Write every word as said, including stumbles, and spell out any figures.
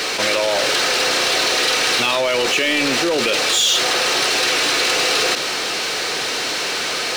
at all. Now I will change drill bits.